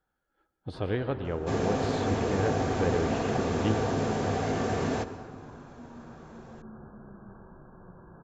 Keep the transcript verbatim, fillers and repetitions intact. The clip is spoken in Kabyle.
Ẓriɣ ad yaweḍ wass n kra n ubaraj fell-i.